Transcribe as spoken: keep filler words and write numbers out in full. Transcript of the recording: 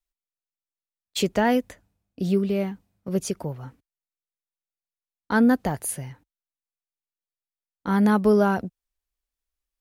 Читает Юлия Ватикова. Аннотация. Она была